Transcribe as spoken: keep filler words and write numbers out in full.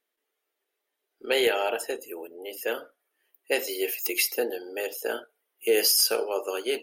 Ma yeɣra tadiwennit-a, ad yaf deg-s tanemmirt-a i as-ttawaḍeɣ yal ass.